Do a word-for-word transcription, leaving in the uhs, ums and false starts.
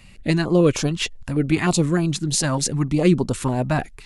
In that lower trench, they would be out of range themselves and would be able to fire back.